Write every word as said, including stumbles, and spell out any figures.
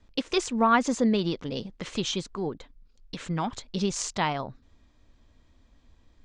If this rises immediately, the fish is good. If not, it is stale.